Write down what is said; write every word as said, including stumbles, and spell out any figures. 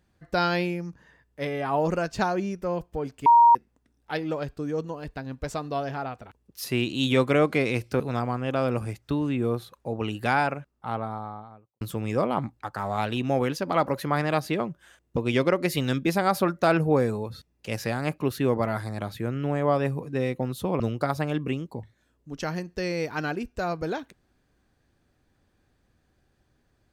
time, eh, ahorra chavitos, porque hay, los estudios nos están empezando a dejar atrás. Sí, y yo creo que esto es una manera de los estudios obligar a la, al consumidor a acabar y moverse para la próxima generación. Porque yo creo que si no empiezan a soltar juegos que sean exclusivos para la generación nueva de, de consolas, nunca hacen el brinco. Mucha gente, analistas, ¿verdad?,